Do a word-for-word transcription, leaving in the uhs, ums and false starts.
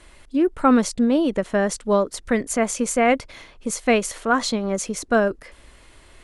"You promised me the first waltz, Princess," he said, his face flushing as he spoke.